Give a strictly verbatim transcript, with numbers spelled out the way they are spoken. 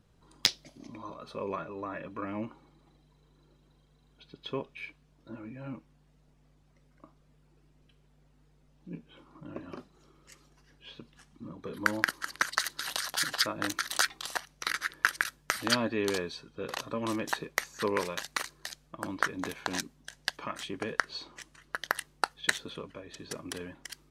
sort of like a lighter brown, just a touch. There we go. Oops, there we go. Just a little bit more. Mix that in. The idea is that I don't want to mix it thoroughly. I want it in different patchy bits. It's just the sort of bases that I'm doing.